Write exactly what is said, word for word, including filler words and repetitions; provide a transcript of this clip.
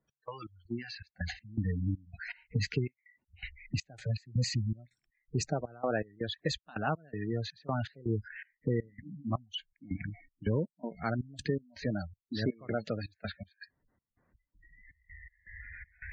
todos los días hasta el fin del mundo. Es que esta frase del Señor, esta palabra de Dios, es palabra de Dios, es evangelio. Eh, vamos, yo ahora mismo estoy emocionado de sí. recordar todas estas cosas.